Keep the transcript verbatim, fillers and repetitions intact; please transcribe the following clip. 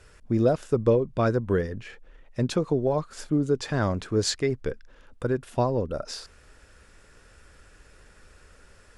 We left the boat by the bridge and took a walk through the town to escape it, but it followed us.